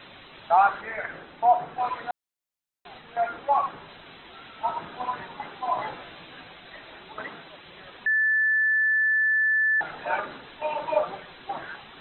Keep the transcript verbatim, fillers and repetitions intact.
Down here. Stop walking up. Stop.